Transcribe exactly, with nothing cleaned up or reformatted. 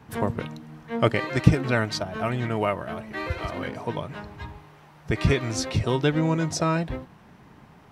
Forfeit. Okay, the kittens are inside. I don't even know why we're out here. Oh, wait, hold on. The kittens killed everyone inside?